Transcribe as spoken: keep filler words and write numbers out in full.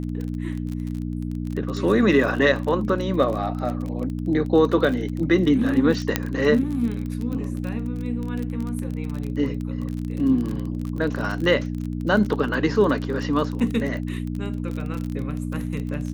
でもそういう意味ではね、本当に今はあの旅行とかに便利になりましたよね。うん、そうです。だいぶ恵まれてますよね、今旅行行くのって。うん、なんかね、なんとかなりそうな気はしますもんね。なんとかなってましたね、確かに。